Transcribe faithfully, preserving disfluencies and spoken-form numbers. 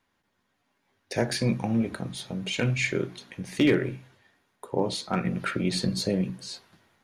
Taxing only consumption should, in theory, cause an increase in savings.